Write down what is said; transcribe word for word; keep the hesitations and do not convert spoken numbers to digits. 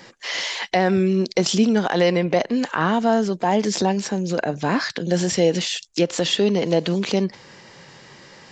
Ähm, es liegen noch alle in den Betten, aber sobald es langsam so erwacht, und das ist ja jetzt, jetzt das Schöne in der dunklen